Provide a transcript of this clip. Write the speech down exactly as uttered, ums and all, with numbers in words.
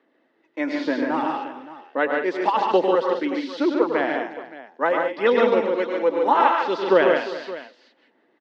and sin not. Right? It's possible for us to be Superman, right? Dealing with, with, with lots of stress.